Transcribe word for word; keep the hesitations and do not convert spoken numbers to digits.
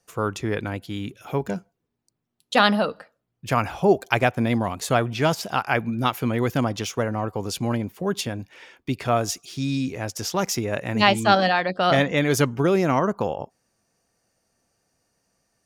referred to at Nike, Hoka? John Hoke. John Hoke. I got the name wrong. So I just, I, I'm not familiar with him. I just read an article this morning in Fortune because he has dyslexia. And yeah, he, I saw that article. And, and it was a brilliant article.